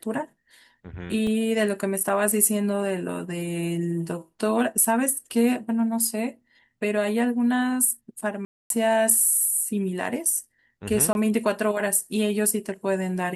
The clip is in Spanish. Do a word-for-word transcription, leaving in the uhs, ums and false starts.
lectura. Ujú. Y de lo que me estabas diciendo de lo del doctor, ¿sabes qué? Bueno, no sé, pero hay algunas farmacias similares que Ujú. son veinticuatro horas y ellos sí te pueden dar